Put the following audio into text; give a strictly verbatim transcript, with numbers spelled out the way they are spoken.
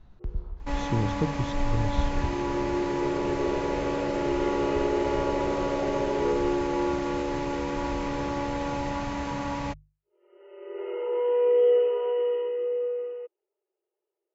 Севастопольский лес.